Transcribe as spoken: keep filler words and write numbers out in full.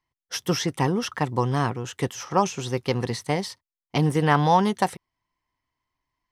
στους Ιταλούς καρμπονάρους και τους Ρώσους δεκεμβριστές ενδυναμώνει τα